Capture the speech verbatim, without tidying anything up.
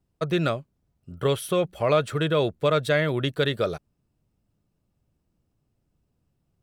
ଦିନ ଡ୍ରୋସୋ ଫଳଝୁଡ଼ିର ଉପରଯାଏଁ ଉଡ଼ିକରି ଗଲା ।